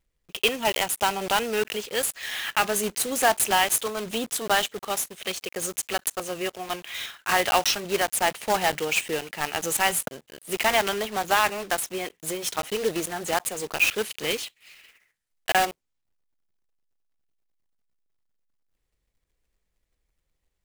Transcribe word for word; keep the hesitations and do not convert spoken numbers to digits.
Inhalt erst dann und dann möglich ist, aber sie Zusatzleistungen wie zum Beispiel kostenpflichtige Sitzplatzreservierungen halt auch schon jederzeit vorher durchführen kann. Also das heißt, sie kann ja noch nicht mal sagen, dass wir sie nicht darauf hingewiesen haben, sie hat es ja sogar schriftlich. Ähm,